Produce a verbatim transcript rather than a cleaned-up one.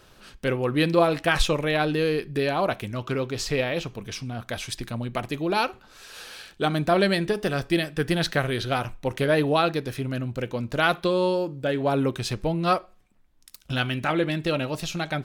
Pero volviendo al caso real de, de ahora, que no creo que sea eso, porque es una casuística muy particular, lamentablemente te, la tiene, te tienes que arriesgar, porque da igual que te firmen un precontrato, da igual lo que se ponga. Lamentablemente o negocias una cantidad